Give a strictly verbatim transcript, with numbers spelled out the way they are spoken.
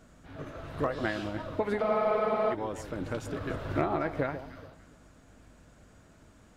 Great man, though. What was he like? He was fantastic, yeah. Oh, okay.